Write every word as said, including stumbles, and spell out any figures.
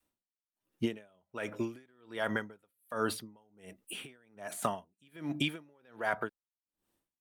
You know, like, literally, I remember the first moment hearing that song, even even more than rappers